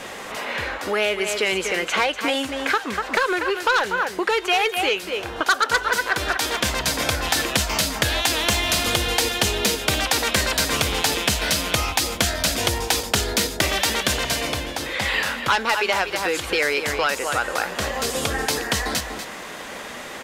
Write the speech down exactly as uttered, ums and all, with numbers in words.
Where this journey's going to take me, come, come, it'll be fun. We'll go dancing. I'm happy to have the boob theory exploded, by the way.